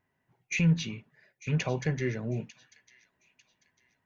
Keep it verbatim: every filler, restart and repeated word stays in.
军籍，明朝政治人物。